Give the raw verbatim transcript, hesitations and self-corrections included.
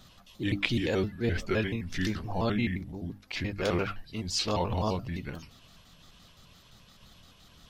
یکی از بهترین فیلم هایی بود که در این سالها دیدم.